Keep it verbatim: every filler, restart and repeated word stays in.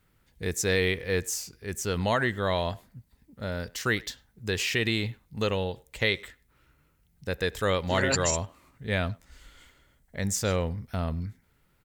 It's a it's it's a Mardi Gras uh, treat. The shitty little cake that they throw at Mardi yes. Gras. Yeah. And so um,